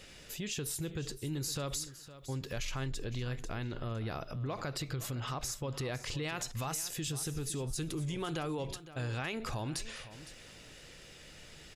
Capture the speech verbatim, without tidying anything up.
Future Snippet in den Serbs und erscheint äh, direkt ein äh, ja, Blogartikel von HubSpot, der erklärt, was Future Snippets überhaupt sind und wie man da überhaupt äh, reinkommt.